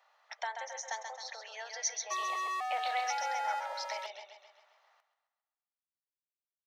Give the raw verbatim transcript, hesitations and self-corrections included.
Tantos están construidos de sillería, el resto de mampostería.